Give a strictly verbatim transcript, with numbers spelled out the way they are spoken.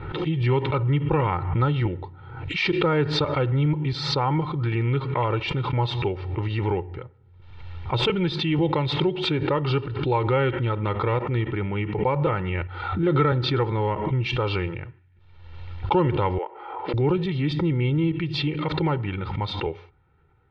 идет от Днепра на юг и считается одним из самых длинных арочных мостов в Европе. Особенности его конструкции также предполагают неоднократные прямые попадания для гарантированного уничтожения. Кроме того, в городе есть не менее пяти автомобильных мостов.